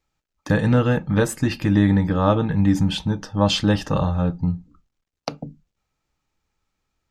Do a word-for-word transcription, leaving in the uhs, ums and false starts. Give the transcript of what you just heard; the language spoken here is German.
Der innere, westlich gelegene Graben in diesem Schnitt war schlechter erhalten.